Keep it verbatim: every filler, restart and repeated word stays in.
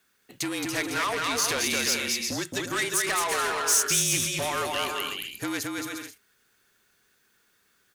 doing technology studies with the great scholar Steve Barley, who is who is